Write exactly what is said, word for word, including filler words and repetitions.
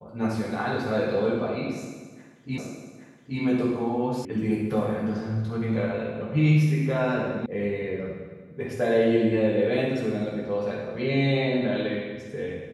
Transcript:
nacional, o sea, de todo el país. Y, y me tocó ser el director, entonces me tuve que encargar de la logística, eh, de estar ahí el día del evento, asegurando que todo salga bien, darle este,